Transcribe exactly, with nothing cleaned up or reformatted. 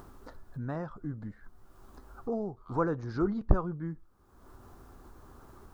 Mère Ubu. Oh, voilà du joli, père Ubu!